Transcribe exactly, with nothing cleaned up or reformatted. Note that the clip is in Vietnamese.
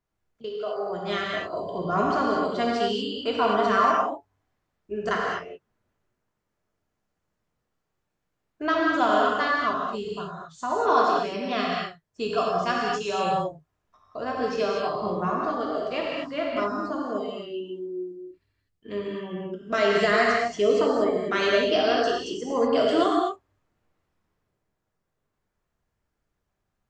Thì cậu ở nhà cậu, cậu thổi bóng xong rồi cậu trang trí cái phòng cho cháu. Giải năm giờ tan học thì khoảng sáu giờ chị về đến nhà, thì cậu phải sang từ chiều. Cậu ra từ chiều cậu thổi bóng xong rồi cậu ghép ghép bóng xong rồi ừm, bày ra chiếu xong rồi bày bánh kẹo ra, chị chị sẽ mua bánh kẹo trước.